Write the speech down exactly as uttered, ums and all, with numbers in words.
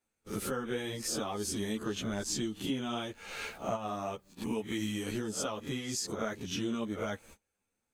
The Fairbanks, obviously Anchorage, Matsu, Kenai. Uh, we'll be here in Southeast, go back to Juneau, be back